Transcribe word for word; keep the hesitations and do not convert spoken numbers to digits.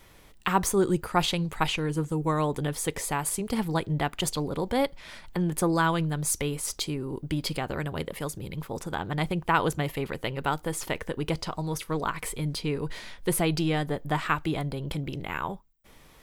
absolutely crushing pressures of the world and of success seem to have lightened up just a little bit, and it's allowing them space to be together in a way that feels meaningful to them. And I think that was my favorite thing about this fic, that we get to almost relax into this idea that the happy ending can be now.